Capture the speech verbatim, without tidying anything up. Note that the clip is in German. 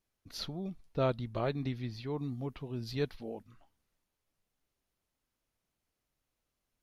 Hinzu, da die beiden Divisionen motorisiert wurden.